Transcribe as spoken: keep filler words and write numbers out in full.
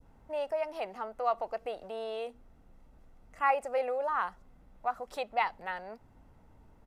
นี่ก็ยังเห็นทำตัวปกติดีใครจะไปรู้ล่ะว่าเขาคิดแบบนั้น